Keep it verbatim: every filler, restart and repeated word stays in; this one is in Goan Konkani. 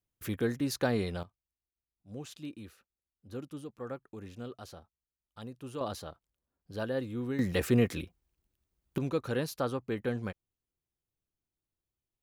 डिफिकल्टीज कांय येयना. मोस्ट्ली इफ, जर तुजो प्रॉडक्ट ओरिजिनल आसा, आनी तुजो आसा, जाल्यार यू विल डॅफिनेटली, तुमकां खरेंच ताचो पेटंट मेळ